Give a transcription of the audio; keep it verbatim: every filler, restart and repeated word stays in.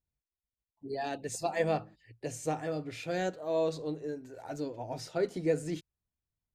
Ja, das war einfach, das sah einfach bescheuert aus und äh, also aus heutiger Sicht.